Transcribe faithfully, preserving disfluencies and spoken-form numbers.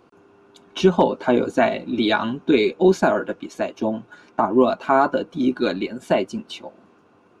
之后他又在里昂对欧塞尔的比赛中打入了他的第一个联赛进球。